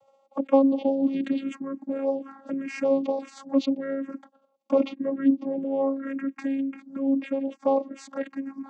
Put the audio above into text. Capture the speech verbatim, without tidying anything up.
Upon the whole, he did his work well, and the show boss was aware of it. But knowing the law entertained no gentle thought respecting him.